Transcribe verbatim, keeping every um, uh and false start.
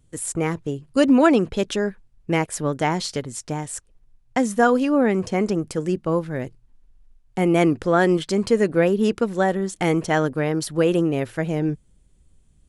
Snappy "Good morning, pitcher." Maxwell dashed at his desk, as though he were intending to leap over it, and then plunged into the great heap of letters and telegrams waiting there for him.